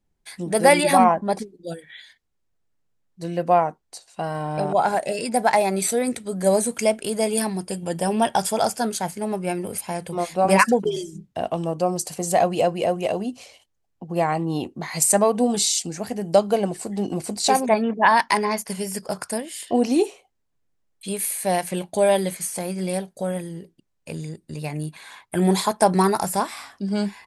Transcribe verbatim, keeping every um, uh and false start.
ده ده دول ليها لبعض. ماتيريال. دول لبعض ف هو ايه ده بقى يعني؟ سوري، انتوا بتجوزوا كلاب؟ ايه ده ليها اما تكبر؟ ده هما الاطفال اصلا مش عارفين هما بيعملوا ايه في حياتهم. الموضوع بيلعبوا مستفز. بيز. الموضوع مستفز قوي قوي قوي قوي. ويعني بحسها برضه مش مش واخد الضجة اللي المفروض المفروض الشعب. استني بقى، انا هستفزك اكتر. قولي. في في في القرى اللي في الصعيد، اللي هي القرى ال- ال- اللي يعني المنحطة بمعنى اصح.